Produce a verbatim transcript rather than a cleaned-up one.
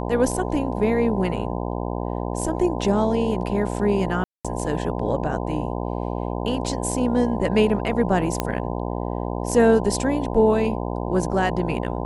There was something very winning, something jolly and carefree and honest and sociable about the ancient seaman that made him everybody's friend. So the strange boy was glad to meet him.